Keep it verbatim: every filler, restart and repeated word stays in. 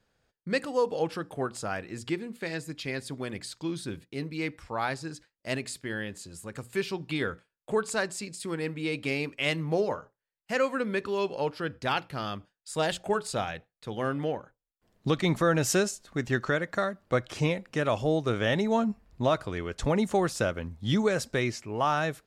Michelob Ultra Courtside is giving fans the chance to win exclusive N B A prizes and experiences like official gear, courtside seats to an N B A game, and more. Head over to michelob ultra dot com slash courtside to learn more. Looking for an assist with your credit card but can't get a hold of anyone? Luckily, with twenty-four seven U S-based live